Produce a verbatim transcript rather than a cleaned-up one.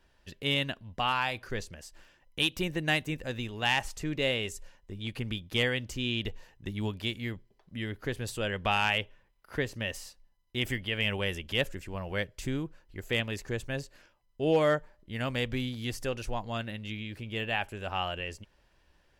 in by Christmas. eighteenth and nineteenth are the last two days that you can be guaranteed that you will get your, your Christmas sweater by Christmas. If you're giving it away as a gift, if you want to wear it to your family's Christmas, or, you know, maybe you still just want one and you, you can get it after the holidays.